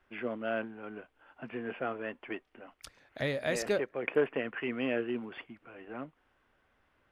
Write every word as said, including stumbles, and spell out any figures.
du journal là, là, en dix-neuf cent vingt-huit. Là. Hey, est-ce que... À cette époque-là, c'était imprimé à Rimouski, par exemple.